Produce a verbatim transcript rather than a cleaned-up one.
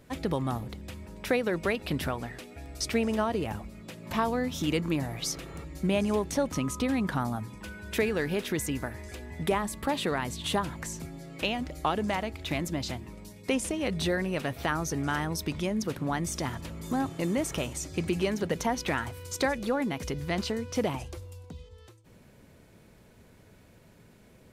Selectable mode, trailer brake controller, streaming audio, power heated mirrors, manual tilting steering column, trailer hitch receiver, gas pressurized shocks, and automatic transmission. They say a journey of a thousand miles begins with one step. Well, in this case, it begins with a test drive. Start your next adventure today.